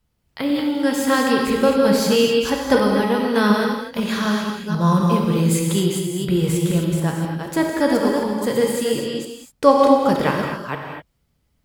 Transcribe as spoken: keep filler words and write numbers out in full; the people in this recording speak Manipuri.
ꯑꯏꯪ ꯑꯁꯥꯒꯤ ꯐꯤꯚꯝ ꯑꯁꯤ ꯐꯠꯇꯕ ꯃꯔꯝꯅ ꯑꯩꯍꯥꯛ ꯃꯥꯎꯟꯠ ꯑꯦꯚꯔꯦꯁꯠꯀꯤ ꯕꯦꯖ ꯀꯦꯝꯞꯇ ꯆꯠꯀꯗꯕ ꯈꯣꯡꯆꯠ ꯑꯁꯤ ꯇꯣꯛꯊꯣꯛꯀꯗ꯭ꯔꯥ?